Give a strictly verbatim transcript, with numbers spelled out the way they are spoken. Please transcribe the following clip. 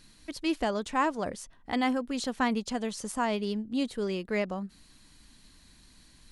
We're to be fellow travelers, and I hope we shall find each other's society mutually agreeable.